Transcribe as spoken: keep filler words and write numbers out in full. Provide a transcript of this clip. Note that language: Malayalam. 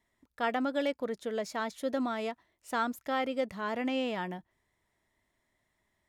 കടമകളെക്കുറിച്ചുള്ള ശാശ്വതമായ സാംസ്കാരിക ധാരണയെയാണ്